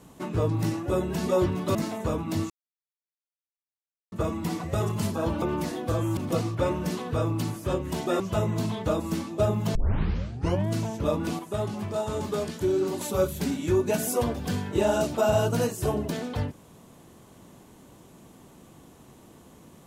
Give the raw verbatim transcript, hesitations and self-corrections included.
Que l'on soit fille ou garçon, y a pas de raison